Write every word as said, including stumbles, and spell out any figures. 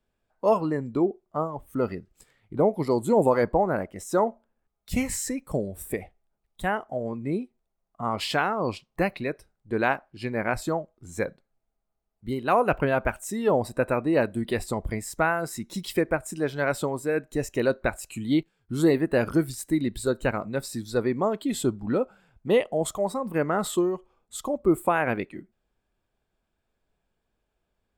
Orlando, en Floride. Et donc, aujourd'hui, on va répondre à la question « Qu'est-ce qu'on fait quand on est en charge d'athlètes de la génération Z? » Bien, lors de la première partie, on s'est attardé à deux questions principales. C'est qui qui fait partie de la génération Z? Qu'est-ce qu'elle a de particulier? Je vous invite à revisiter l'épisode quarante-neuf si vous avez manqué ce bout-là, mais on se concentre vraiment sur ce qu'on peut faire avec eux.